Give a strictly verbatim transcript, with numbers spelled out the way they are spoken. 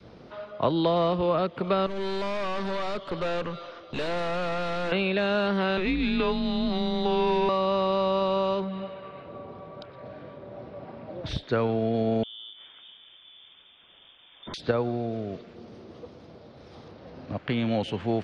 الله أكبر الله أكبر لا إله إلا الله. استووا استووا أقيموا صفوف